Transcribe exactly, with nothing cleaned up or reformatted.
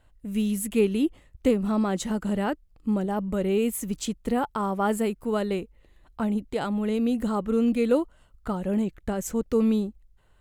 वीज गेली तेव्हा माझ्या घरात मला बरेच विचित्र आवाज ऐकू आले आणि त्यामुळे मी घाबरून गेलो कारण एकटाच होतो मी.